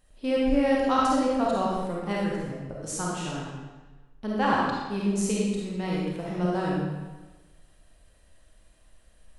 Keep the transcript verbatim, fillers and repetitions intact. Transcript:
He appeared utterly cut off from everything but the sunshine, and that even seemed to be made for him alone.